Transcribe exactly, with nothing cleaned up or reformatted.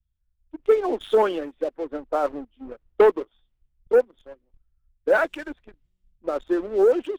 E quem não sonha em se aposentar um dia? Todos. Todos sonham. É aqueles que nasceram hoje